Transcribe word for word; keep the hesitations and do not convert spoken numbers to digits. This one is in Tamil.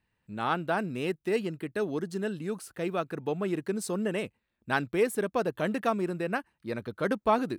நான் தான் நேத்தே என்கிட்ட ஒரிஜினல் லியூக் ஸ்கைவாக்கர் பொம்மை இருக்குனு சொன்னேனே! நான் பேசுறப்ப அத கண்டுக்காம இருந்தேன்னா எனக்கு கடுப்பாகுது.